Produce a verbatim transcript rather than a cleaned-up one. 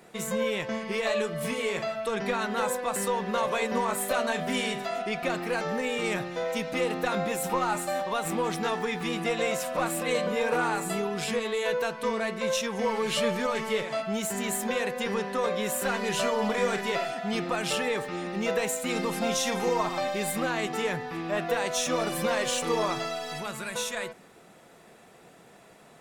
Жизни и о любви, только она способна войну остановить. И как родные, теперь там без вас. Возможно, вы виделись в последний раз. Неужели это то, ради чего вы живете? Нести смерти в итоге сами же умрете, не пожив, не достигнув ничего. И знаете, это черт знает что. Возвращайте